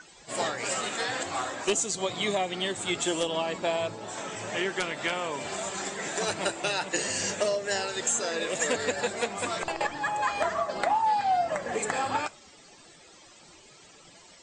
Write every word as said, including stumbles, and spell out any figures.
Sorry. This is what you have in your future, little iPad. You're gonna go. Oh man, I'm excited for you.